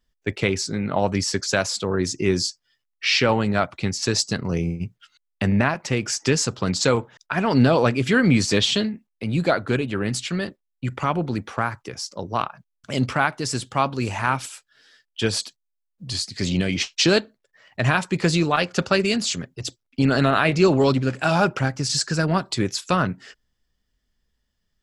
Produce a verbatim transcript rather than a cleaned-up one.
the case in all these success stories is showing up consistently. And that takes discipline. So I don't know, like if you're a musician and you got good at your instrument, you probably practiced a lot. And practice is probably half just, just because you know you should, and half because you like to play the instrument. It's, you know, in an ideal world, you'd be like, oh, I would practice just because I want to. It's fun.